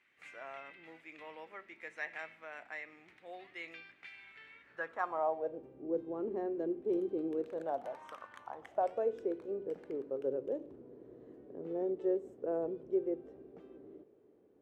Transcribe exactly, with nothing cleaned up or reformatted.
Uh, moving all over because I have uh, I am holding the camera with with one hand and painting with another. So I start by shaking the tube a little bit and then just um, give it